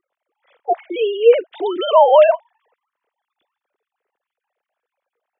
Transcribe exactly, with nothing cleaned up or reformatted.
혹시 부끄러워요?